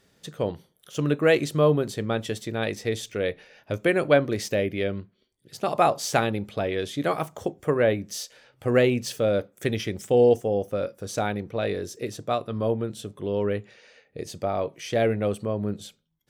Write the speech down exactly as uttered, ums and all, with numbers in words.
to come. Some of the greatest moments in Manchester United's history have been at Wembley Stadium. It's not about signing players. You don't have cup parades, parades for finishing fourth or for, for signing players. It's about the moments of glory. It's about sharing those moments